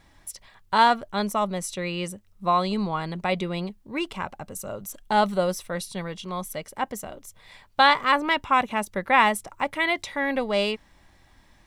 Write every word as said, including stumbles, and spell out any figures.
of Unsolved Mysteries Volume one by doing recap episodes of those first and original six episodes. But as my podcast progressed, I kind of turned away